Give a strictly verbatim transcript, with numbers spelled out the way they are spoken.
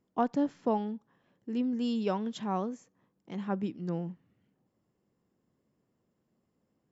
Arthur Fong Lim Yi Yong Charles and Habib Noh